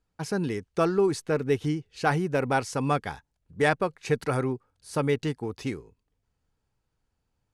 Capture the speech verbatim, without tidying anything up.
शासनले तल्लो स्तरदेखि शाही दरबारसम्मका व्यापक क्षेत्रहरू समेटेको थियो।